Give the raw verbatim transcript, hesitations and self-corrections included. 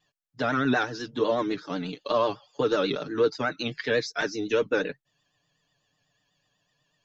در آن لحظه دعا میخوانی آه خدایا لطفاً این خرس از اینجا بره.